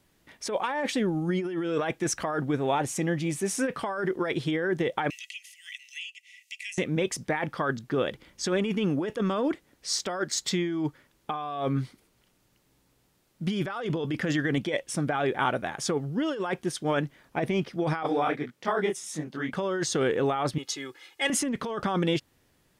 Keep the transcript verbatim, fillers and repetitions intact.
So I actually really, really like this card with a lot of synergies. This is a card right here that I'm looking for in League because it makes bad cards good. So anything with a mode starts to um, be valuable because you're going to get some value out of that. So really like this one. I think we'll have a lot of good targets. It's in three colors, so it allows me to, and it's in the color combination.